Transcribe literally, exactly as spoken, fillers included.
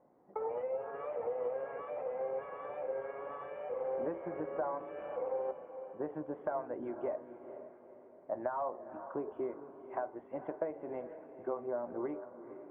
This is the sound. This is the sound that you get. And now you click here, have this interface, and then go here on the record.